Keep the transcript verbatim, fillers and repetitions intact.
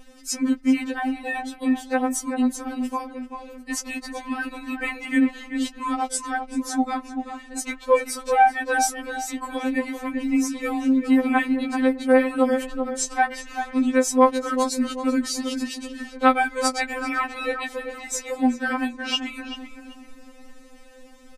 Zum Gebet einlädt und dazu ihm zu antworten. Es geht um einen lebendigen, nicht nur abstrakten Zugang. Es gibt heutzutage das Risiko einer Evangelisierung, die rein intellektuell läuft, abstrakt und die das Wort Gottes nicht berücksichtigt. Dabei müsste gerade die Evangelisierung darin bestehen,